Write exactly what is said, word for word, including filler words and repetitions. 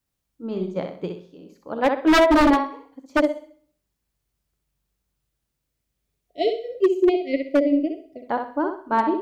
मिल जाए। देखिए इसको अलट पलट लेना है अच्छे से। इसमें ऐड करेंगे कटा हुआ बारीक